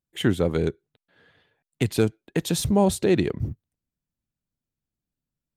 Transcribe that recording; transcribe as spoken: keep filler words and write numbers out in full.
Pictures of it. It's a it's a small stadium.